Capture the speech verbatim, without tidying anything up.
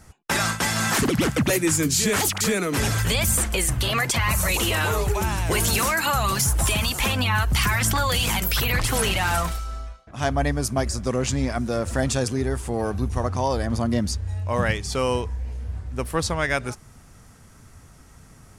Ladies and gentlemen, this is Gamertag Radio with your hosts, Danny Pena, Paris Lilly, and Peter Toledo. Hi, my name is Mike Zadorozhny. I'm the franchise leader for Blue Protocol at Amazon Games. All right, so the first time I got this